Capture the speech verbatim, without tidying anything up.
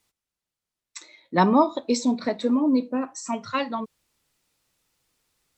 La mort et son traitement n'est pas central dans